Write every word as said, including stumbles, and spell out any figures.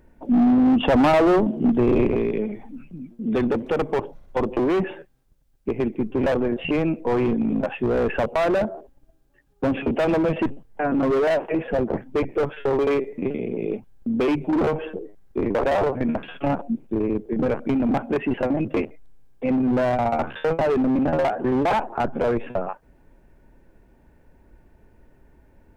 un llamado de, del doctor Portugués, que es el titular del C I E N hoy en la ciudad de Zapala, consultándome si hay novedades al respecto sobre eh, vehículos eh, varados en la zona de Primeros Pinos, más precisamente en la zona denominada La Atravesada.